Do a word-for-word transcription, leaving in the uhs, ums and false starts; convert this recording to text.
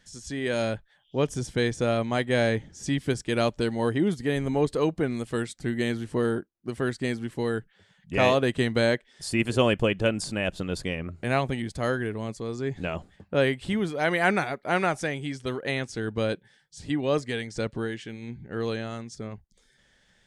To see uh, what's his face, uh, my guy Cephas get out there more. He was getting the most open in the first two games before the first games before yeah. Holiday came back. Cephas only played ten snaps in this game, and I don't think he was targeted once, was he? No. Like he was. I mean, I'm not. I'm not saying he's the answer, but he was getting separation early on. So